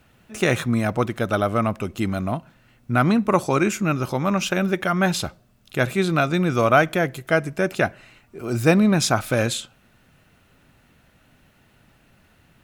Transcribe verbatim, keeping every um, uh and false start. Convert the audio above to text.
τέτοια αιχμή από ό,τι καταλαβαίνω από το κείμενο, να μην προχωρήσουν ενδεχομένως σε ένδικα μέσα και αρχίζει να δίνει δωράκια και κάτι τέτοια. Δεν είναι σαφές.